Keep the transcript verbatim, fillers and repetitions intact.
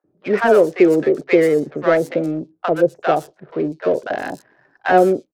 you had obviously all the experience of writing other stuff before you got there. Um,